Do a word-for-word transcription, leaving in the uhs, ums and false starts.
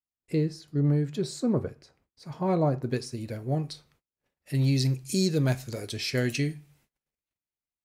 is remove just some of it. So highlight the bits that you don't want, and using either method that I just showed you,